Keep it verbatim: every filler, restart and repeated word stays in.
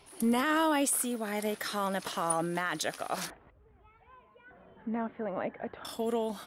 Now I see why they call Nepal magical. I'm now feeling like a total